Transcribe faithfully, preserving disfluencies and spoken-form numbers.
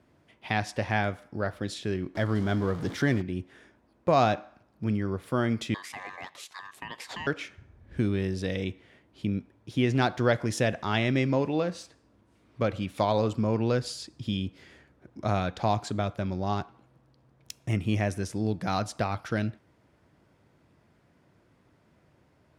has to have reference to every member of the Trinity. But when you're referring to Church, who is a, he, he has not directly said, I am a modalist, but he follows modalists. He uh, talks about them a lot. And he has this little God's doctrine.